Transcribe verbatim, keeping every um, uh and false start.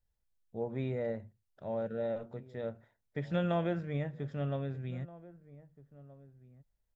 वो भी है। और अ, कुछ फिक्शनल नॉवेल्स भी हैं, फिक्शनल नॉवेल्स भी हैं।